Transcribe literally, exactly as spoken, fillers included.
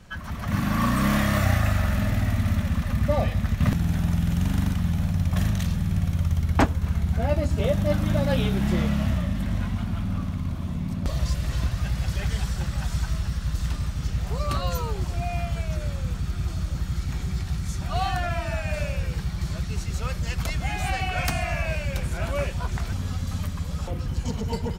So. Nein, das geht nicht mit einer Hebelzähne.